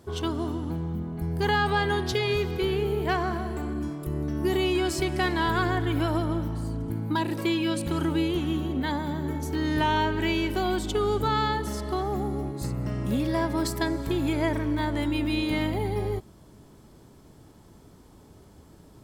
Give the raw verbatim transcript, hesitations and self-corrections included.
Yo graba noche y día, grillos y canarios, martillos, turbinas, ladridos, chubascos y la voz tan tierna de mi bien.